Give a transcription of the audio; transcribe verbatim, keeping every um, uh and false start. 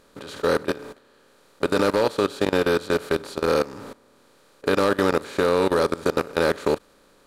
described it. But then I've also seen it as if it's um, an argument of show rather than an actual